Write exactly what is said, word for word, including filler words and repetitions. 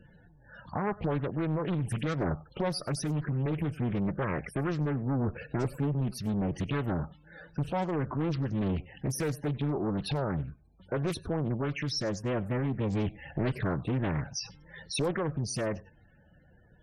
I reply that we're not even together. Plus, I say you can make her food in the back. There is no rule that the food needs to be made together. The father agrees with me and says they do it all the time. At this point, the waitress says they are very busy and they can't do that. So I got up and said,